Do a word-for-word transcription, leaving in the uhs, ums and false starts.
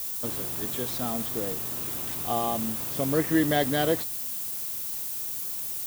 It just sounds great. Um, so Mercury Magnetics.